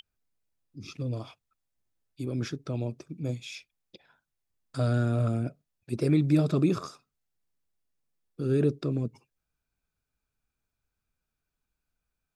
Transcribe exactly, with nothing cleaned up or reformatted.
مش لونها أحمر، يبقى مش الطماطم. ماشي. آه بيتعمل بيها طبيخ غير الطماطم.